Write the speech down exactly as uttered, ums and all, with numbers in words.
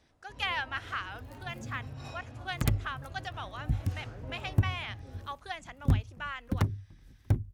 ก็แกมาหาเพื่อนฉันว่าเพื่อนฉันทำแล้วก็จะบอกว่าไม่ไม่ให้แม่เอาเพื่อนฉันมาไว้ที่บ้านด้วย